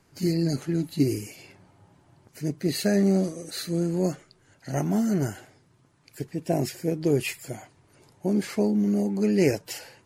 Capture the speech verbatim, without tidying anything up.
отдельных людей. К написанию своего романа «Капитанская дочка» он шел много лет.